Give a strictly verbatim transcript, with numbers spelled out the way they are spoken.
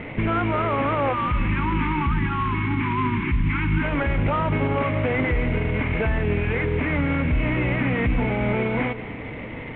Gözüme kaplı seni, sen resim